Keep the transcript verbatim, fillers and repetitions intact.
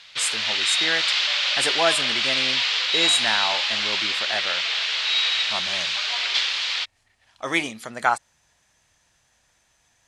and Holy Spirit, as it was in the beginning, is now, and will be forever. Amen. A reading from the Gospel.